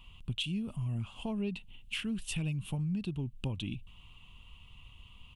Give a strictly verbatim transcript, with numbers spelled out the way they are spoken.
But you are a horrid, truth-telling, formidable body.